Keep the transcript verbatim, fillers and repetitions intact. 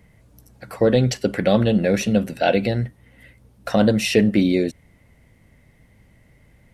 According to the predominant notion of the Vatican, condoms shouldn't be used.